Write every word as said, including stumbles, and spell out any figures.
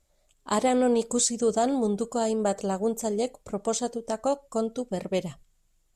Hara non ikusi dudan munduko hainbat laguntzailek proposatutako kontu berbera.